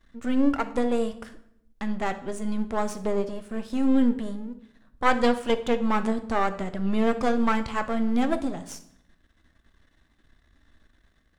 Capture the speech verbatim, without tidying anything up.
drink up the lake, and that was an impossibility for a human being, but the afflicted mother thought that a miracle might happen nevertheless.